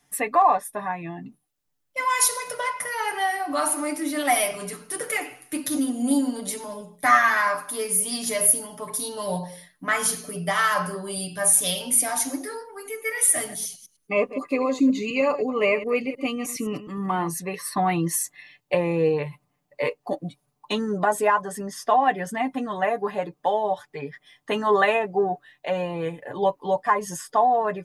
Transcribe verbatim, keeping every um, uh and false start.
Você gosta, Rayane? Eu acho muito bacana. Eu gosto muito de Lego, de tudo que é pequenininho de montar, que exige assim um pouquinho mais de cuidado e paciência. Eu acho muito, muito interessante. É porque hoje em dia o Lego ele tem assim umas versões é, é, com- em- baseadas em histórias, né? Tem o Lego Harry Potter, tem o Lego é, lo- locais históricos.